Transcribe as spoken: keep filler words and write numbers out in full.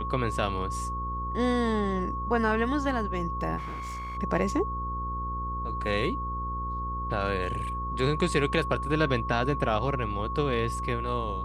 Comenzamos. Mm, bueno, hablemos de las ventajas. ¿Te parece? Ok. A ver, yo considero que las partes de las ventajas del trabajo remoto es que uno